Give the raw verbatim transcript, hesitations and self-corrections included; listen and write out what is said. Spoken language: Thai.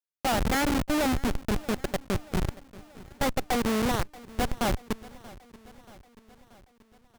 ก่อนหน้านี้ก็ยังผิดเป็นปกติใครจะไปรู้ล่ะว่าเขา